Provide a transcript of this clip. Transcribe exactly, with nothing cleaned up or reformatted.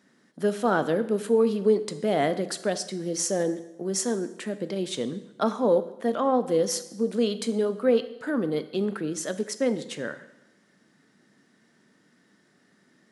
The father, before he went to bed, expressed to his son, with some trepidation, a hope that all this would lead to no great permanent increase of expenditure.